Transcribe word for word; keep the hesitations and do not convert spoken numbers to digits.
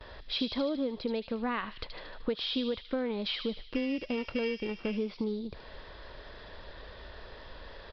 She told him to make a raft, which she would furnish with food and clothing for his need.